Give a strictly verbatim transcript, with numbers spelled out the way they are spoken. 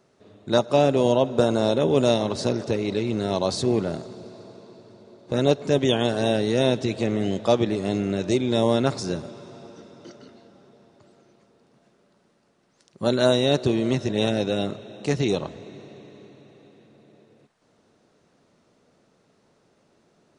لقالوا ربنا لولا أرسلت إلينا رسولا فنتبع آياتك من قبل أن نذل ونخزى. والآيات بمثل هذا كثيرة.